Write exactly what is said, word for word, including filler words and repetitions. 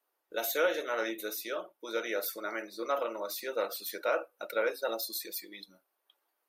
La seva generalització posaria els fonaments d'una renovació de la societat a través de l'associacionisme.